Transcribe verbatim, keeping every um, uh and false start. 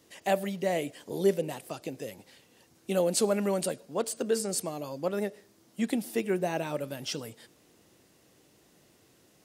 every day living that fucking thing. You know, and so when everyone's like, what's the business model? What are they gonna? You can figure that out eventually.